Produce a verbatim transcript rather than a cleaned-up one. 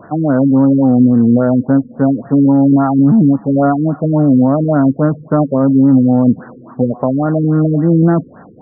ولا تستأخرون عنهم ساعة ولا تستقدمون. وقال الذين